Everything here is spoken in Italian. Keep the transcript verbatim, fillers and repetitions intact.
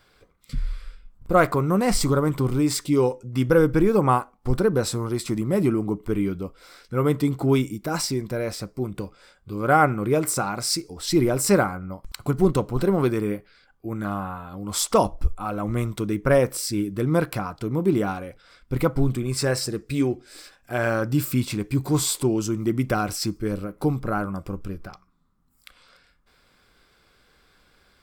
Però ecco, non è sicuramente un rischio di breve periodo, ma potrebbe essere un rischio di medio-lungo periodo, nel momento in cui i tassi di interesse appunto dovranno rialzarsi o si rialzeranno. A quel punto potremo vedere una, uno stop all'aumento dei prezzi del mercato immobiliare, perché appunto inizia a essere più eh, difficile, più costoso indebitarsi per comprare una proprietà.